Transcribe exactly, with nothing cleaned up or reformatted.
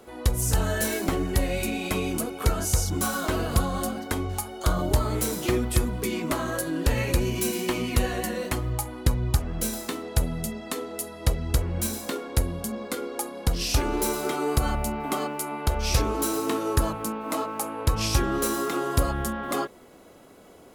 Sign your name across my heart. I want you to be my lady. Shoo up up, shoo up up, shoo up up.